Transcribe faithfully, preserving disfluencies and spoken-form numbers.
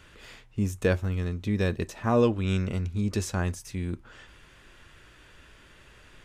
He's definitely going to do that. It's Halloween, and he decides to